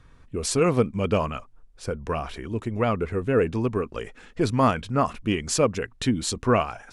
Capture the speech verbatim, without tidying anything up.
"Your servant, Madonna," said Bratti, looking round at her very deliberately, his mind not being subject to surprise.